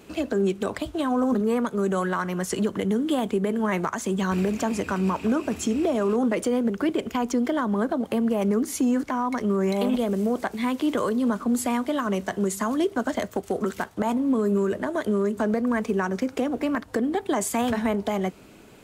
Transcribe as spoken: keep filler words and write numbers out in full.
theo từng nhiệt độ khác nhau luôn. Mình nghe mọi người đồn lò này mà sử dụng để nướng gà thì bên ngoài vỏ sẽ giòn, bên trong sẽ còn mọng nước và chín đều luôn. Vậy cho nên mình quyết định khai trương cái lò mới bằng một em gà nướng siêu to mọi người à. Em gà mình mua tận hai ký rưỡi nhưng mà không sao, cái lò này tận mười sáu lít và có thể phục vụ được tận ba đến mười người lận đó mọi người. Phần bên ngoài thì lò được thiết kế một cái mặt kính rất là sang và hoàn toàn là